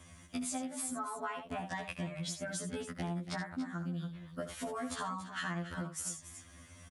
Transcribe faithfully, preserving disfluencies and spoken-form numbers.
Instead of a small white bed like theirs, there was a big bed of dark mahogany with four tall, high posts.